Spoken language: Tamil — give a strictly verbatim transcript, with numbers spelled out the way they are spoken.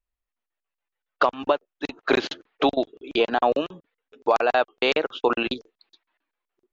கம்பத்துக் கிறிஸ்து-எனவும் பலபேர் சொல்லிச்